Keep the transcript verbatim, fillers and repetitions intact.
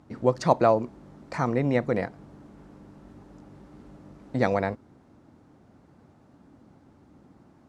เวิร์กช็อปเราทำได้เนียบกว่านี้อย่างวันนั้น